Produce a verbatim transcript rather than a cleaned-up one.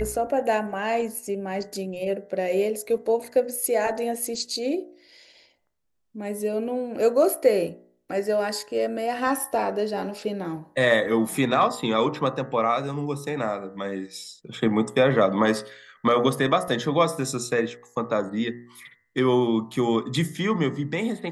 só para dar mais e mais dinheiro para eles, que o povo fica viciado em assistir, mas eu não, eu gostei, mas eu acho que é meio arrastada já no final. É, o final, sim, a última temporada eu não gostei nada, mas achei muito viajado, mas, mas eu gostei bastante. Eu gosto dessas séries tipo fantasia. Eu, que eu, de filme eu vi bem